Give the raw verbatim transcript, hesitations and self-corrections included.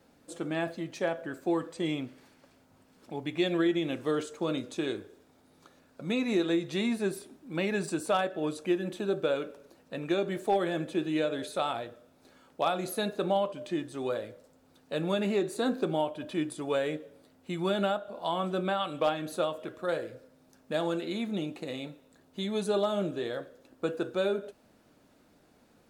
To Matthew chapter fourteen. We'll begin reading at verse twenty-two. Immediately Jesus made his disciples get into the boat and go before him to the other side, while he sent the multitudes away. And when he had sent the multitudes away, he went up on the mountain by himself to pray. Now when evening came, he was alone there, but the boat